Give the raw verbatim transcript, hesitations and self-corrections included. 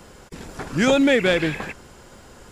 You and me, baby.